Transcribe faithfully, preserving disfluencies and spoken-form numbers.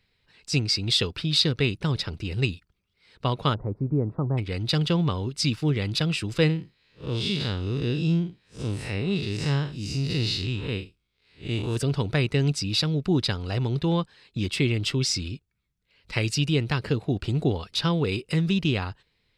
进行首批设备到场典礼，包括台积电创办人张忠谋继夫人张淑芬。总统拜登及商务部长莱蒙多也确认出席。台积电大客户苹果、超微、Nvidia